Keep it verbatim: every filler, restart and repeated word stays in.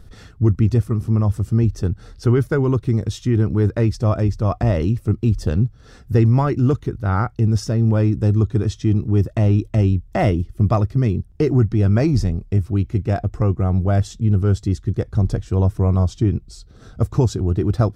would be different from an offer from Eton. So if they were looking at a student with A star, A star, A from Eton, they might look at that in the same way they'd look at a student with A, A, A from Ballacameen. It would be amazing if we could get a programme where universities could get contextual offer on our students. Of course it would. It would help